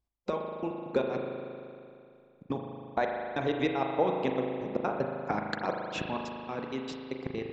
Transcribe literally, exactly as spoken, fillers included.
Tal lugar. No, aí, a reviravolta que na verdade, a casa tinha umas paredes secretas.